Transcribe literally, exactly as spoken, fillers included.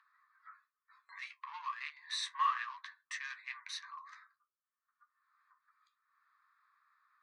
The boy smiled to himself.